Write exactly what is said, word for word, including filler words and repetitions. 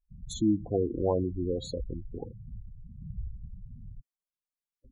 two point one zero seven four.